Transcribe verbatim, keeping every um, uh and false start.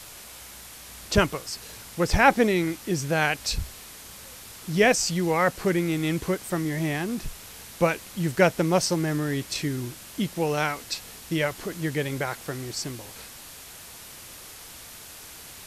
tempos. What's happening is that, yes, you are putting in input from your hand, but you've got the muscle memory to equal out the output you're getting back from your cymbal.